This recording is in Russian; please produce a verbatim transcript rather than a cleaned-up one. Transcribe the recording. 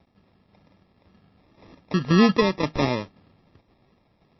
Ты глупая какая.